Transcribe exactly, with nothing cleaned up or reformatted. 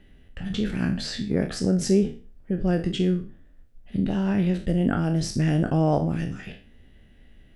Twenty francs, your excellency, replied the Jew, and I have been an honest man all my life.